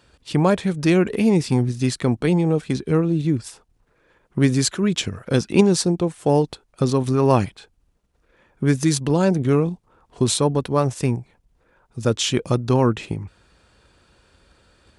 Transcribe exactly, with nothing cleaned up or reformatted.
He might have dared anything with this companion of his early youth, with this creature as innocent of fault as of the light, with this blind girl who saw but one thing, that she adored him.